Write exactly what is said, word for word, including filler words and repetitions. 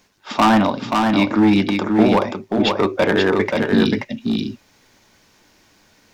Finally, finally, he agreed, he agreed the boy, the boy who spoke better Arabic than he